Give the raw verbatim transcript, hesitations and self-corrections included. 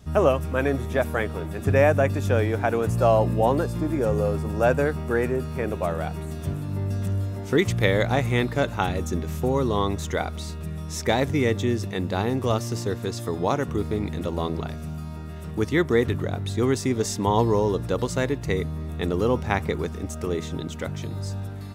Hello, my name is Jeff Franklin, and today I'd like to show you how to install Walnut Studiolo's leather braided handlebar wraps. For each pair, I hand-cut hides into four long straps, skive the edges, and dye and gloss the surface for waterproofing and a long life. With your braided wraps, you'll receive a small roll of double-sided tape and a little packet with installation instructions.